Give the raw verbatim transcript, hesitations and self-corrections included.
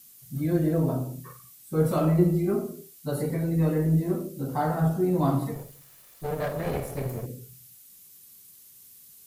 zero zero one. So it's already zero. The second is already zero. The third has to be in one set. So that way x takes it.